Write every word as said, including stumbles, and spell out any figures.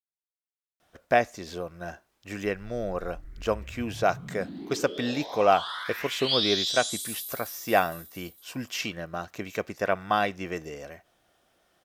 Pattison, Julianne Moore, John Cusack. Questa pellicola è forse uno dei ritratti più strazianti sul cinema che vi capiterà mai di vedere.